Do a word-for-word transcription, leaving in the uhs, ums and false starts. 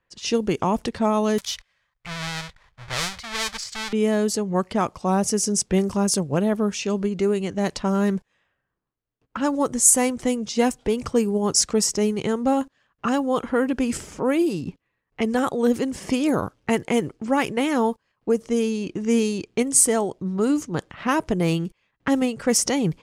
She'll be off to college and going to yoga studios and workout classes and spin classes or whatever she'll be doing at that time. I want the same thing Jeff Binkley wants, Christine Imba. I want her to be free and not live in fear. And and right now, with the the incel movement happening, I mean, Christine,